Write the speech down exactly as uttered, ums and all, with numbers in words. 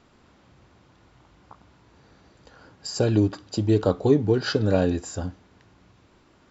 салют тебе какой больше нравится